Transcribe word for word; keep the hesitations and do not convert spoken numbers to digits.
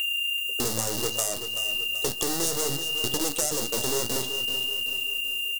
अपने भाई के साथ। तो तुम्हें तुम्हें क्या लगता है, तुम्हें अपने